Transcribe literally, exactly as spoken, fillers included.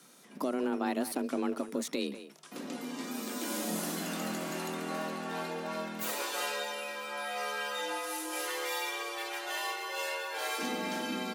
Corona virus संक्रमण को पुष्टि।